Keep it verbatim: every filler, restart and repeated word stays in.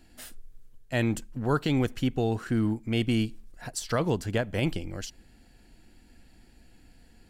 and working with people who maybe struggled to get banking or